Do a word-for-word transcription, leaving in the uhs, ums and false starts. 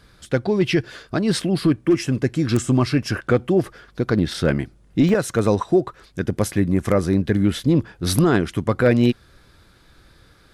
Стаковича они слушают точно таких же сумасшедших котов, как они сами. И я, сказал Хок, это последняя фраза интервью с ним, знаю, что пока они...